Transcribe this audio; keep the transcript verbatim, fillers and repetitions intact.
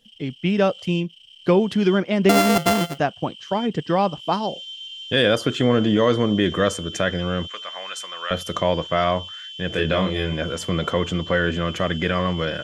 a beat-up team go to the rim, and they were at that point. Try to draw the foul. Yeah, that's what you want to do. You always want to be aggressive attacking the rim, put the onus on the refs to call the foul. And if they don't, then that's when the coach and the players, you know, try to get on them. But